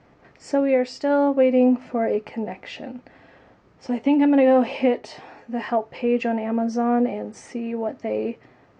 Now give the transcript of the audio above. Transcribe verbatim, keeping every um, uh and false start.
So we are still waiting for a connection. So I think I'm gonna go hit the help page on Amazon and see what they